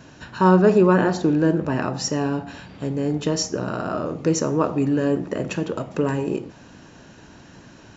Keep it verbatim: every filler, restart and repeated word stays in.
However, he want us to learn by ourselves and then just uh based on what we learn and try to apply it.